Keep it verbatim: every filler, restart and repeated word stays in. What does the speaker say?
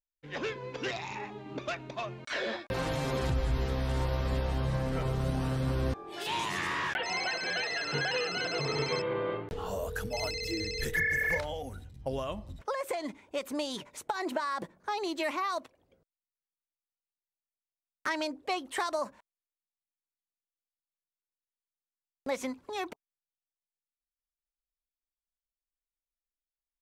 Oh, come on, dude. Pick up the phone. Hello? Listen, it's me, SpongeBob. I need your help. I'm in big trouble. Listen, you're...